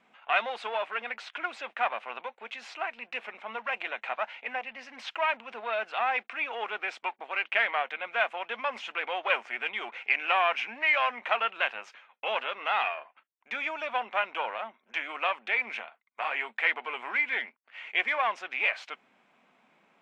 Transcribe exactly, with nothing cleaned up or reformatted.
I'm also offering an exclusive cover for the book, which is slightly different from the regular cover in that it is inscribed with the words, "I pre-ordered this book before it came out and am therefore demonstrably more wealthy than you," in large neon-colored letters. Order now. Do you live on Pandora? Do you love danger? Are you capable of reading? If you answered yes to...